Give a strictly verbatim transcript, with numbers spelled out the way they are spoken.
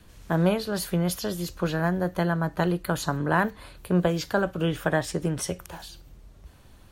A més, les finestres disposaran de tela metàl·lica o semblant que impedisca la proliferació d'insectes.